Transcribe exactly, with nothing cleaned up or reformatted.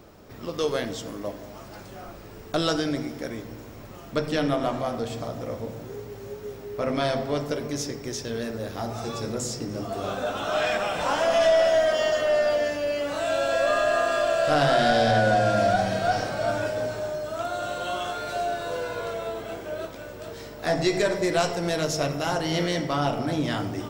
लो दो बहन सुन लो, अल्लाह जिंदगी करी, बच्चों नाल आबाद शाद रहो। पर मैं पुत्र किसे किसे वेले हाथ च रस्सी न जिगर दी रात मेरा सरदार इवें बाहर नहीं आंदी।